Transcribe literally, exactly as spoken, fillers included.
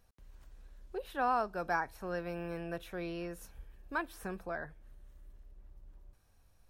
We should all go back to living in the trees. Much simpler.